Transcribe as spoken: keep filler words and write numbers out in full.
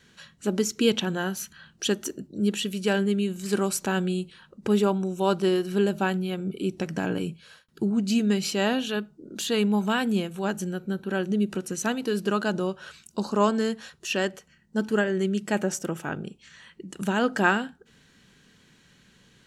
zabezpiecza nas przed nieprzewidzialnymi wzrostami poziomu wody, wylewaniem itd. Łudzimy się, że przejmowanie władzy nad naturalnymi procesami to jest droga do ochrony przed naturalnymi katastrofami. Walka